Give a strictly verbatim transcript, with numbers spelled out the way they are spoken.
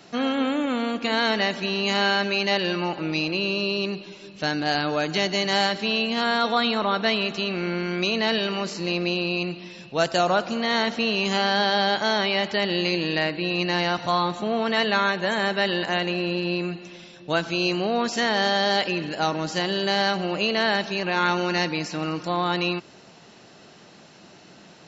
كان فيها من المؤمنين فما وجدنا فيها غير بيت من المسلمين وتركنا فيها آية للذين يخافون العذاب الأليم وفي موسى إذ أرسلناه إلى فرعون بسلطان